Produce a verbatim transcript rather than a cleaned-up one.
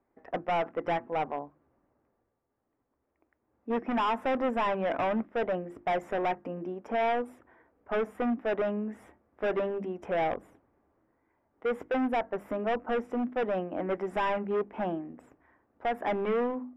above the deck level. You can also design your own footings by selecting Details, Posts and Footings, Footing Details. This brings up a single post and footing in the Design View panes, plus a new